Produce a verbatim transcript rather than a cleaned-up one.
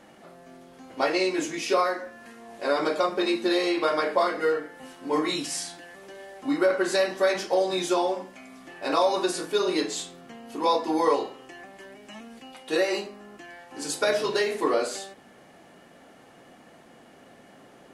My name is Richard, and I'm accompanied today by my partner, Maurice. We represent French Only Zone and all of its affiliates throughout the world. Today is a special day for us